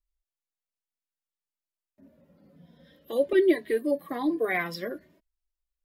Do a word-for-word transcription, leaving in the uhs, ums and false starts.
Open your Google Chrome browser